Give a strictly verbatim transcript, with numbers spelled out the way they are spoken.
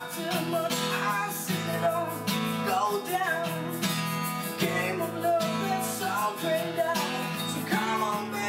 Too much I've seen it all go down. Game of love that's all drained out. So come on, baby.